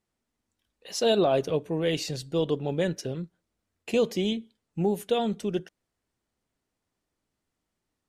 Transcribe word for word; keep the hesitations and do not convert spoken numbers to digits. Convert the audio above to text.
As Allied operations built up momentum, "Kilty" moved on to the